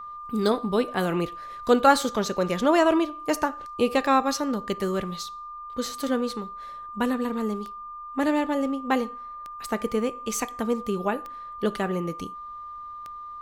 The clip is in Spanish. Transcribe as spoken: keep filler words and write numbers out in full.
No voy a dormir. Con todas sus consecuencias. No voy a dormir, ya está. ¿Y qué acaba pasando? Que te duermes. Pues esto es lo mismo. Van a hablar mal de mí. Van a hablar mal de mí, vale. Hasta que te dé exactamente igual lo que hablen de ti.